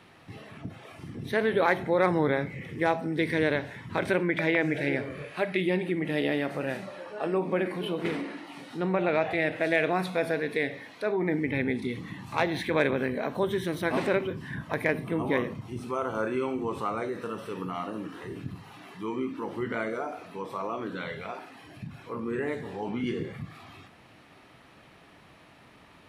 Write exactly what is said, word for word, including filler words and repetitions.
Sir जो आज programme हो रहा है, जो आप देखा जा रहा है, हर तरफ मिठाइयाँ मिठाइयाँ हर डिजाइन की मिठाइयाँ यहाँ पर है और लोग बड़े खुश होकर नंबर लगाते हैं, पहले एडवांस पैसा देते हैं तब उन्हें मिठाई मिलती है। आज इसके बारे में बताएंगे आप कौन सी संस्था की तरफ से क्या क्यों किया जाए? इस बार हरिओम गौशाला की तरफ से बना रहे हैं मिठाई, जो भी प्रॉफिट आएगा गौशाला में जाएगा। और मेरा एक हॉबी है